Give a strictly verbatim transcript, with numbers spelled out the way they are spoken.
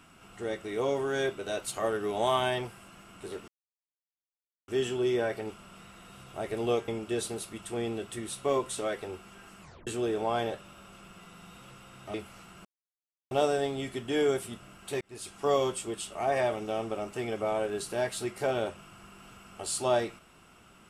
directly over it, but that's harder to align because visually I can I can look in distance between the two spokes, so I can visually align it. Another thing you could do if you take this approach, which I haven't done but I'm thinking about it, is to actually cut a, a slight